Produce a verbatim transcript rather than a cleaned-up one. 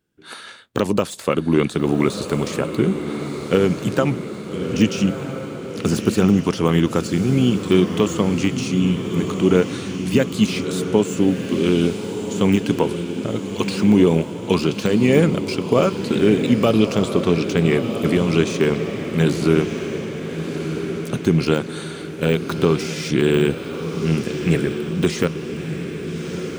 prawodawstwa regulującego w ogóle system oświaty. I tam dzieci ze specjalnymi potrzebami edukacyjnymi to są dzieci, które w jakiś sposób są nietypowe. Tak? Otrzymują orzeczenie na przykład i bardzo często to orzeczenie wiąże się z tym, że ktoś, nie wiem, doświadcza